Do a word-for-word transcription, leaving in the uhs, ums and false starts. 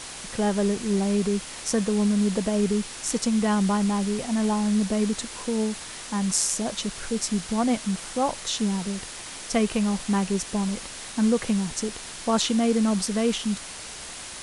"A clever little lady," said the woman with the baby, sitting down by Maggie and allowing the baby to crawl. "And such a pretty bonnet and frock," she added, taking off Maggie's bonnet and looking at it, while she made an observation